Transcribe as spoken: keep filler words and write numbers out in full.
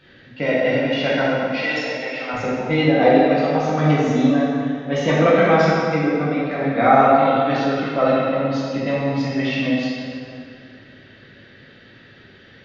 que é, é revestir a casa com gesso, aí fecha a massa corrida, aí depois só passa uma resina. Mas tem a própria massa corrida também, que é legal. Tem outra pessoa que fala que tem uns, que tem uns investimentos.